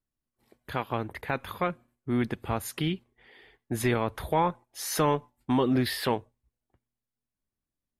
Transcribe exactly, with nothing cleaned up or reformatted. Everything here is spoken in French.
quarante-quatre rue de Pasquis, zéro trois, cent Montluçon